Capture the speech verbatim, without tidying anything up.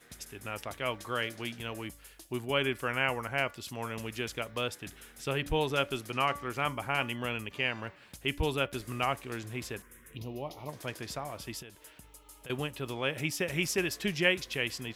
And I was like, oh great, we you know we've we've waited for an hour and a half this morning and we just got busted. So he pulls up his binoculars. I'm behind him running the camera. He pulls up his binoculars and he said, you know what, I don't think they saw us. He said they went to the left. He said he said it's two jakes chasing each